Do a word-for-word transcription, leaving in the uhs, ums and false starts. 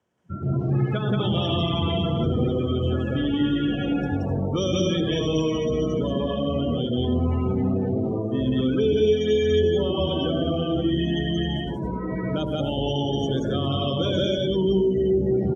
La France est avec nous.